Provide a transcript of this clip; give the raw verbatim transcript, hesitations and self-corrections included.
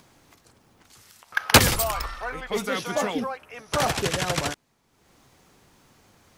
Friendly patrol. Fucking hell, man.